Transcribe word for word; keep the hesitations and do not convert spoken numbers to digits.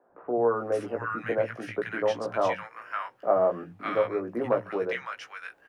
before and maybe have a few connections, but you don't know how. Um, you don't really do much with it.